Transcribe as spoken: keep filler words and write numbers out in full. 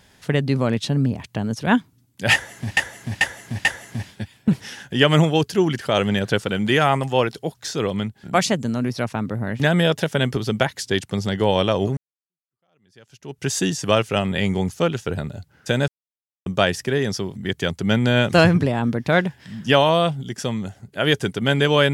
Fordi du var litt charmert henne, tror jag. Ja, men hon var otroligt charmig när jag träffade henne. Det har han varit också då. Men... Vad skedde när du träffade Amber Heard? Nej, men jag träffade henne på en backstage på en sån här gala. Och hon... Jag förstår precis varför han en gång föll för henne. Sen efter bergsgrejen så vet jag inte. Men, då blev Amber Heard? Ja, liksom, jag vet inte. Men det var en